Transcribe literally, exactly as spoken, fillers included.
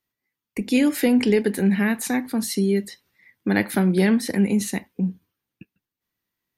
De gielfink libbet in haadsaak fan sied, mar ek fan wjirms en ynsekten.